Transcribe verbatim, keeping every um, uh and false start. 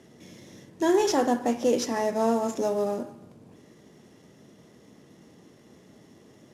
Knowledge of the package however was lower